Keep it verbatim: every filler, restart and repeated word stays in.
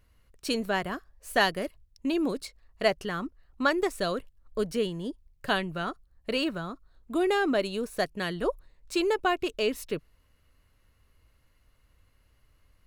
ఛింద్వారా, సాగర్, నీముచ్, రత్లాం, మందసౌర్, ఉజ్జయిని, ఖాండ్వా, రేవా, గుణ మరియు సత్నాల్లో చిన్నపాటి air strip.